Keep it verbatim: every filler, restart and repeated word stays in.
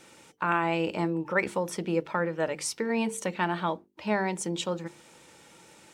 I am grateful to be a part of that experience to kind of help parents and children